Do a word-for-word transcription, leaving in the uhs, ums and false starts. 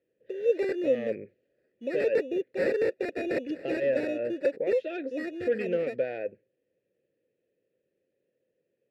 Um, but, I, uh, Watch Dogs is pretty not bad.